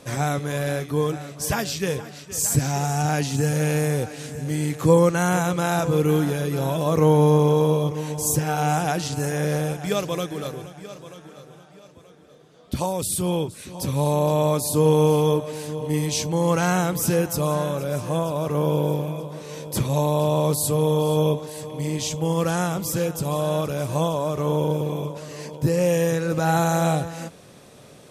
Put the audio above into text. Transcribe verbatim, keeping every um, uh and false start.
همه گل سجده سجده میکنم ابروی یارو سجده بیار بالا گلا رو تا صبح تا صبح میشمرم ستاره ها رو تا صبح میشمرم ستاره ها رو دلبر